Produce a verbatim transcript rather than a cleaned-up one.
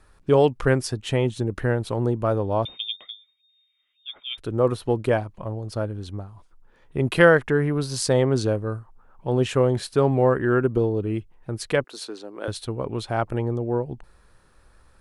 The old prince had changed in appearance only by the loss of a noticeable gap on one side of his mouth. In character he was the same as ever, only showing still more irritability and skepticism as to what was happening in the world.